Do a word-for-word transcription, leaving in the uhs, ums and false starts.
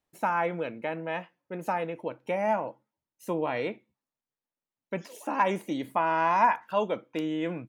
ทรายเหมือนกันไหมเป็นทรายในขวดแก้วสวยเป็นทรายสีฟ้าเข้ากับธีม